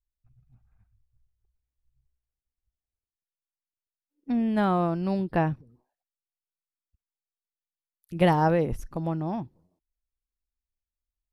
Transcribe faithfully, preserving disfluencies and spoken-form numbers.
No, nunca. Graves, ¿cómo no?